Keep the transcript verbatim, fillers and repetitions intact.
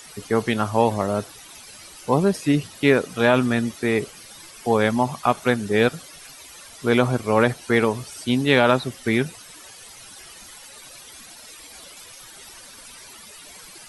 ¿Qué opinas vos, verdad? ¿Vos decís que realmente podemos aprender de los errores pero sin llegar a sufrir?